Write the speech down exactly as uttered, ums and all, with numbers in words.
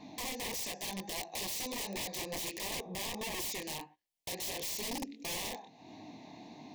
Fora dels setanta, el seu llenguatge musical va evolucionar, exercint l'art